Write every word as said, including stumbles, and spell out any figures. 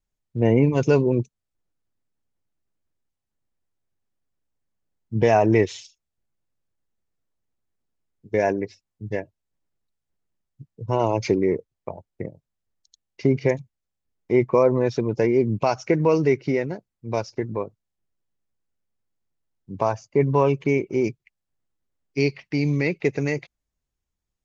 नहीं मतलब उन बयालीस। बयालीस। बया, हाँ चलिए, पास हैं। ठीक है। एक और मेरे से बताइए, बास्केटबॉल देखी है ना? बास्केटबॉल। बास्केटबॉल के एक एक टीम में कितने